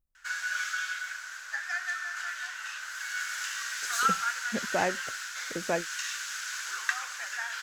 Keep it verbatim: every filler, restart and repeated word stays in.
Sí, exacto, exacto.